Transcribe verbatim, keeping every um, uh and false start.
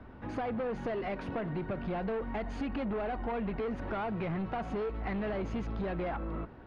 Cyber cell expert Deepak Yadav, HC के द्वारा call details का गहनता से एनालिसिस किया गया।